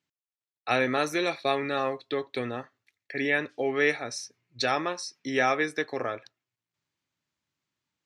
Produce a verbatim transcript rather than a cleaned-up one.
Además de la fauna autóctona, crían ovejas, llamas y aves de corral.